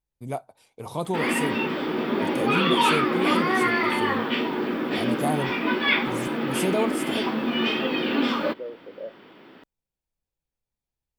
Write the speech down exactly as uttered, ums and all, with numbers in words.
لا، الخطوه بحساب، التقديم بحساب، كل حاجه بحساب حرفيا. يعني تعالى، بس بس هي دوله تستحق.